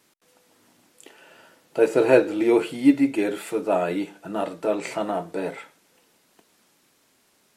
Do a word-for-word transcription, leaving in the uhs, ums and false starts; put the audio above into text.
Daeth yr heddlu o hyd i gyrff y ddau yn ardal Llanaber.